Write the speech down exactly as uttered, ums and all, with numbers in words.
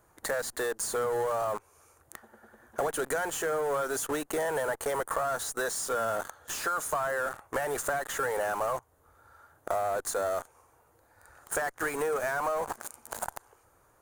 tested. So um, I went to a gun show uh, this weekend, and I came across this uh, Surefire manufacturing ammo. Uh, it's a factory new ammo.